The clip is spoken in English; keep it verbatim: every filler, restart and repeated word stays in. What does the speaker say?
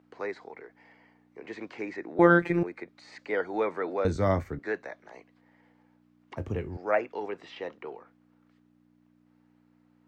placeholder. You know, just in case it worked and we could scare whoever it was off for good that night. I put it right over the shed door.